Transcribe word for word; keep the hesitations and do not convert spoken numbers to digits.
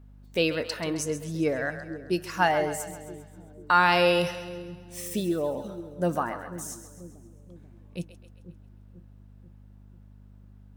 favorite times of year because I feel the violence. It,